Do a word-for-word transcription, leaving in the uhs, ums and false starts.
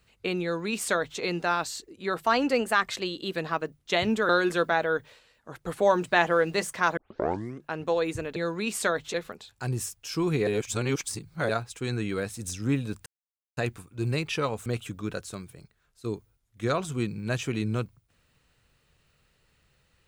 in your research in that your findings actually even have a gender. Girls are better or performed better in this category and boys in it. Your research different. And it's true here. It's true in the U S. It's really the type of the nature of make you good at something. So girls will naturally not